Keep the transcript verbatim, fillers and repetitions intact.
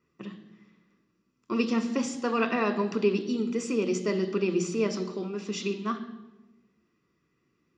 Om vi kan fästa våra ögon på det vi inte ser istället på det vi ser som kommer försvinna.